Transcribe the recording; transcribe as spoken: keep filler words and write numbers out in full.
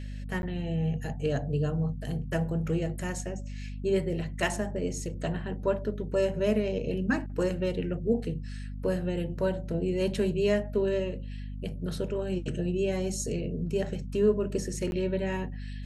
están, eh, a- eh, digamos, tan- están construidas casas y desde las casas de- cercanas al puerto tú puedes ver eh, el mar, puedes ver los buques, puedes ver el puerto. Y de hecho hoy día estuve, eh, nosotros hoy, hoy día es eh, un día festivo porque se celebra